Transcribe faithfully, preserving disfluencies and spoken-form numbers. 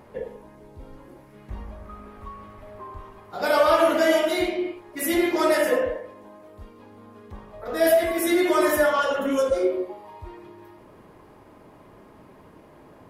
अगर आवाज उठ गई होगी किसी भी कोने से, प्रदेश के किसी भी कोने से आवाज उठी होती